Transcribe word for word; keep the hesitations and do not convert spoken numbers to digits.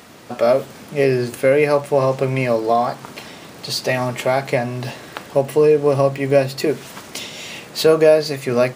About. It is very helpful, helping me a lot to stay on track, and hopefully it will help you guys too. So guys, if you like